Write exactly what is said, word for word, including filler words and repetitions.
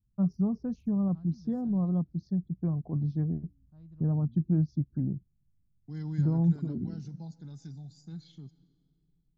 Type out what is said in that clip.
Ah, sinon, c'est chiant, la poussière. Non, avec la poussière, tu peux encore digérer et la voiture peut circuler. Oui, oui, avec Donc, le, le- ouais, euh, je pense que la saison sèche,